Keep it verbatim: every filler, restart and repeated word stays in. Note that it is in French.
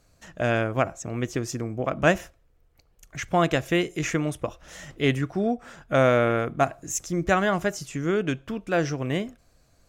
Euh, voilà, c'est mon métier aussi. Donc bon, bref, je prends un café et je fais mon sport. Et du coup, euh, bah, ce qui me permet en fait, si tu veux, de toute la journée